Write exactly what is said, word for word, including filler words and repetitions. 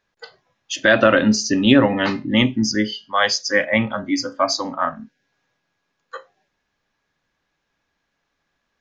Spätere Inszenierungen lehnten sich meist sehr eng an diese Fassung an.